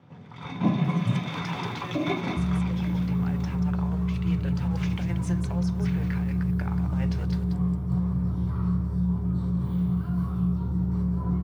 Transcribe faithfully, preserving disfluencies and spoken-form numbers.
Dem Altarraum stehende Taufsteine sind aus Muschelkalk gearbeitet.